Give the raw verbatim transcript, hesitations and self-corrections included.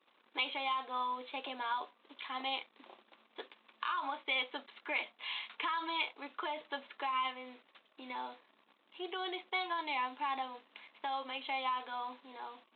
Make sure y'all go check him out. Comment. I almost said subscribe. Comment, request, subscribe, and, you know, he doing this thing on there. I'm proud of him. So make sure y'all go, you know,